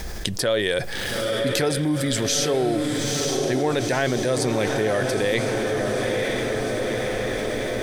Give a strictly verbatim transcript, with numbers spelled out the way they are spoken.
I can tell you, because movies were so, they weren't a dime a dozen like they are today.